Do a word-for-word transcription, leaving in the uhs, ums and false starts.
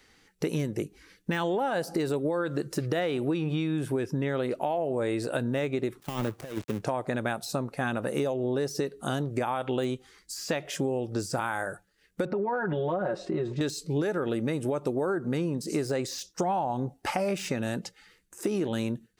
to envy. Now, lust is a word that today we use with nearly always a negative connotation, talking about some kind of illicit, ungodly, sexual desire. But the word lust is just literally means, what the word means is a strong, passionate feeling